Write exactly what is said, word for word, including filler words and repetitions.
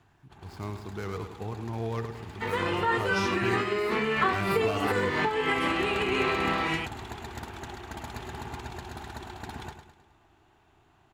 Och sen så blev jag uppehåll några år. Och så blev jag